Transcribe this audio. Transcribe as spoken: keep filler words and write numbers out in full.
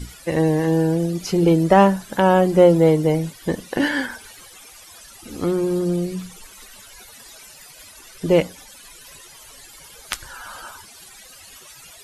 음, 질린다? 아, 네네네. 음, 네.